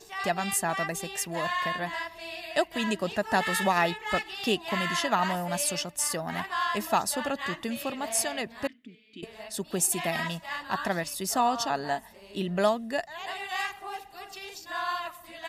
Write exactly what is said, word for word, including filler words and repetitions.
avanzata dai sex worker e ho quindi contattato Swipe, che come dicevamo è un'associazione e fa soprattutto informazione per tutti su questi temi attraverso i social, il blog